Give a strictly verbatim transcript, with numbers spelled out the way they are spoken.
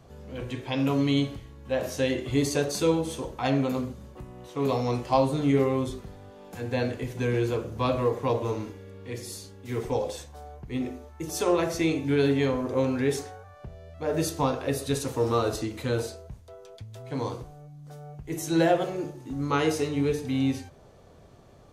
depend on me. Let's say he said so, so I'm gonna throw down one thousand euros, and then if there is a bug or a problem, it's your fault. I mean, it's sort of like saying do it at your own risk, but at this point it's just a formality, because come on, it's eleven mice and U S Bs.